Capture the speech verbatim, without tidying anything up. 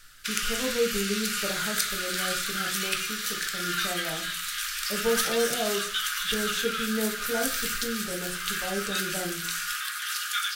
He probably believes that a husband and wife can have no secrets from each other. Above all else, there should be no cloud between them as to bygone events.